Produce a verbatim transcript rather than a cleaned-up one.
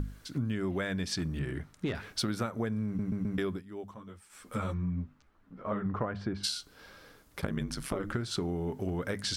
new awareness in you. Yeah. So is that when you feel that your kind of um, own crisis came into focus, or, or exercise